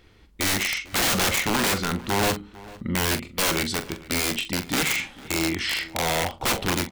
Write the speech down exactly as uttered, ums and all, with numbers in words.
és ráadásul ezen túl még elvégzett egy pé há dét is, és a katolikus